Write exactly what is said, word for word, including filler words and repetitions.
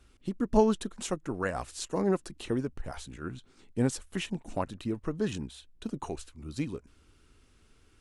He proposed to construct a raft strong enough to carry the passengers and a sufficient quantity of provisions to the coast of New Zealand.